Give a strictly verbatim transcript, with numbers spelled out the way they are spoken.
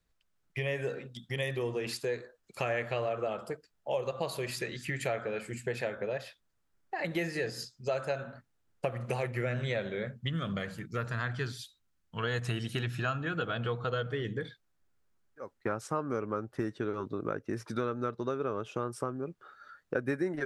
Güneydo Güneydoğu'da işte K Y K'larda artık. Orada paso işte iki üç arkadaş, üç beş arkadaş. Yani gezeceğiz. Zaten tabii daha güvenli yerleri. Bilmiyorum, belki zaten herkes oraya tehlikeli falan diyor da bence o kadar değildir. Yok ya, sanmıyorum ben tehlikeli olduğunu. Belki eski dönemlerde olabilir ama şu an sanmıyorum. Ya dediğin gibi